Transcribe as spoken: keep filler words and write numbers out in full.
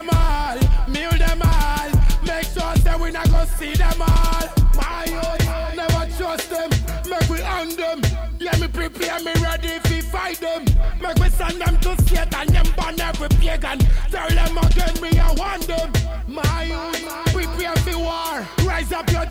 all, mill them all. Make sure that we not go see them all. My youth, never trust them. Make we hang them. Let me prepare me ready if we fight them. Make we send them to Satan, them burn every pagan. Tell them again me I want them. My youth, prepare for war. Rise up your